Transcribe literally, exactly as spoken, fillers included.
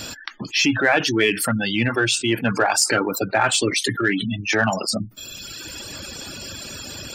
She graduated from the University of Nebraska with a bachelor's degree in journalism.